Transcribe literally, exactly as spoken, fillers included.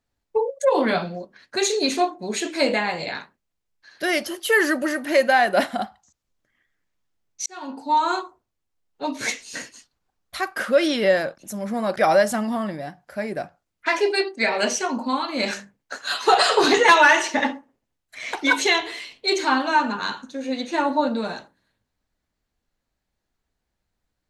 公众人物，可是你说不是佩戴的呀，对，它确实不是佩戴的。相框，哦不是，它可以怎么说呢？表在相框里面，可以的。还可以被裱在相框里，我我现在完全一片一团乱麻，就是一片混沌。